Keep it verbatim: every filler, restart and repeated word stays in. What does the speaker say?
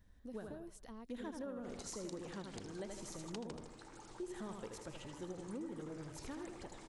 The well, first act you have no right to say what you have done unless you say more. These half-expressions are what ruin a woman's character.